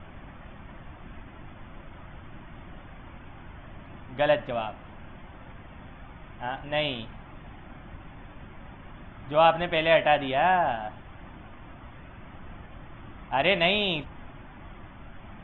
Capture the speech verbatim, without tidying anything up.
गलत जवाब। हाँ नहीं, जो आपने पहले हटा दिया। अरे नहीं,